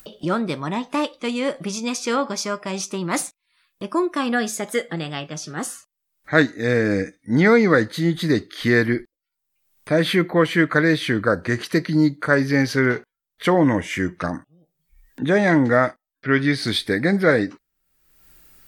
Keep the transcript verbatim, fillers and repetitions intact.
読んでもらいたいというビジネス書をご紹介しています。今回の一冊お願いいたします。はい、えー、匂いは一日で消える。体臭口臭加齢臭が劇的に改善する腸の習慣。ジャイアンがプロデュースして、現在